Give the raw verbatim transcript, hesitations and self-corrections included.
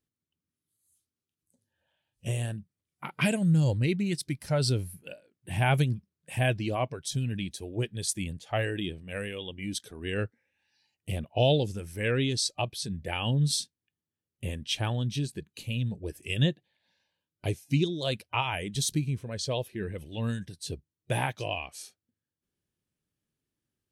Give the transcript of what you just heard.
And I don't know, maybe it's because of uh, having had the opportunity to witness the entirety of Mario Lemieux's career and all of the various ups and downs and challenges that came within it. I feel like I, just speaking for myself here, have learned to back off